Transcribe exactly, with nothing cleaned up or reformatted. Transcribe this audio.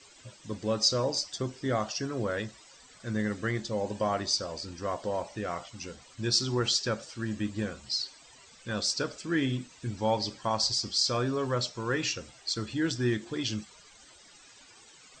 the blood cells took the oxygen away, and they're going to bring it to all the body cells and drop off the oxygen. This is where step three begins. Now, step three involves a process of cellular respiration. So here's the equation.